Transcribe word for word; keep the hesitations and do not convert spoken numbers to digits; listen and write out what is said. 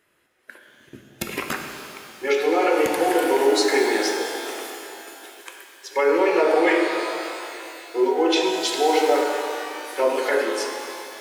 Между нами никому было узкое место. С больной ногой было очень сложно там находиться.